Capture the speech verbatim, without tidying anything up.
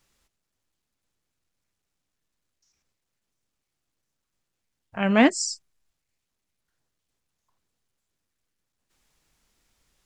أرماس.